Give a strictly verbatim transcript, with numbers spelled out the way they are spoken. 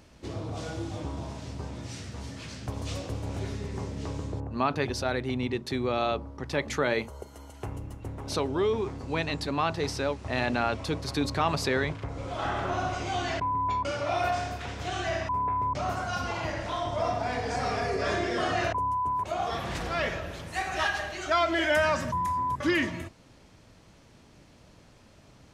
Monte decided he needed to uh, protect Trey. So Rue went into Monte's cell and uh, took the student's commissary. Y'all need to have some peace.